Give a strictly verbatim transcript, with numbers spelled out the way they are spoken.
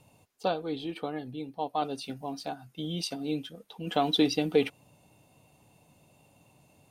在未知传染病爆发的情况下，第一响应者通常最先被传染。